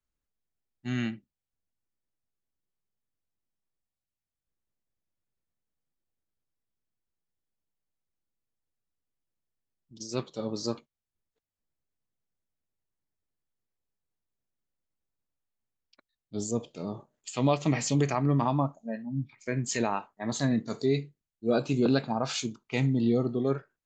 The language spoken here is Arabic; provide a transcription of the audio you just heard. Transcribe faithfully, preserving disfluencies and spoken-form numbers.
امم. بالظبط، اه بالظبط. بالظبط اه، فهم اصلا بحسهم بيتعاملوا معاهم على انهم حرفيا سلعه. يعني مثلا انت اوكي دلوقتي بيقول لك معرفش بكام مليار دولار